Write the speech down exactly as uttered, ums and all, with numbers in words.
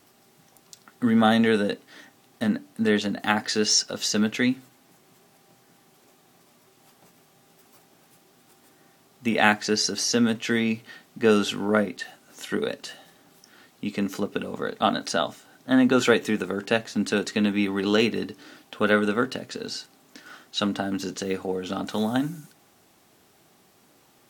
reminder that an, there's an axis of symmetry. The axis of symmetry goes right through it. You can flip it over it on itself. And it goes right through the vertex, and so it's going to be related to whatever the vertex is. Sometimes it's a horizontal line,